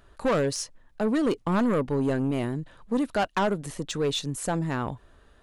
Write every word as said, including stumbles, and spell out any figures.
Of course, a really honorable young man would have got out of the situation somehow.